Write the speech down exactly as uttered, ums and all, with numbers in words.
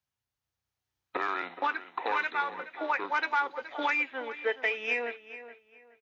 What, what about the po- What about the poisons that they use